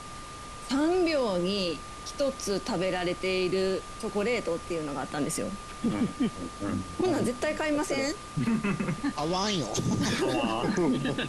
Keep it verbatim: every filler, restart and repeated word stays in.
さんびょうにひとつ食べられているチョコレートっていうのがあったんですよ。こんなん絶対買いません？合わんよ。